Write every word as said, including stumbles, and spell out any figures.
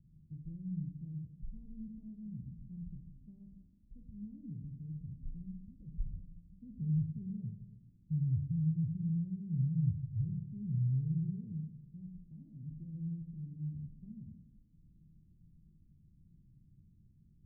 The brain solves problem-solving and complex thought takes longer before it gets done other parts. Okay, let's do that. Give me a few minutes in the morning and I'm hopefully ready to roll. That's fine if you're the host of the morning sun.